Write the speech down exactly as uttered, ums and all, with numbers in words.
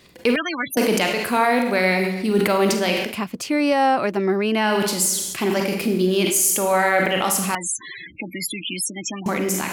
It really works like a debit card where you would go into like the cafeteria or the marina, which is kind of like a convenience store, but it also has the Booster Juice and the Tim Hortons, that